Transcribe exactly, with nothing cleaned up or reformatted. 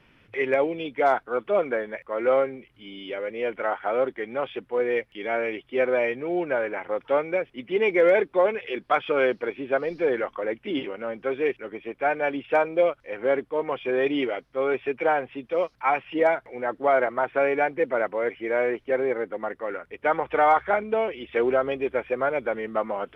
Es la única rotonda en Colón y Avenida del Trabajador que no se puede girar a la izquierda en una de las rotondas y tiene que ver con el paso de, precisamente de los colectivos, ¿no? Entonces lo que se está analizando es ver cómo se deriva todo ese tránsito hacia una cuadra más adelante para poder girar a la izquierda y retomar Colón. Estamos trabajando y seguramente esta semana también vamos a